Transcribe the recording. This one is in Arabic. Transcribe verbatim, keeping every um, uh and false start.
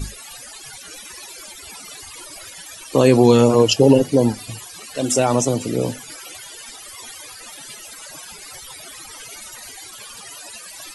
طيب والشغل اصلا كام ساعة مثلا في اليوم؟